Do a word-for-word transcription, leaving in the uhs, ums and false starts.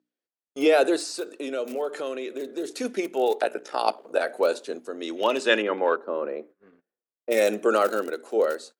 Yeah, there's, you know, Morricone. There, there's two people at the top of that question for me. One is Ennio Morricone, mm. and Bernard Herrmann, of course.